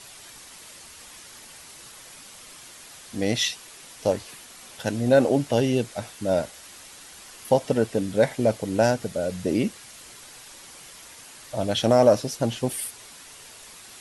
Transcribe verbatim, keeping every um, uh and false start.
ماشي. طيب خلينا نقول، طيب احنا فترة الرحلة كلها تبقى قد ايه؟ علشان على اساس هنشوف